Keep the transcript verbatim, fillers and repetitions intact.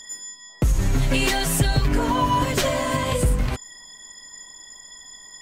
You're so gorgeous.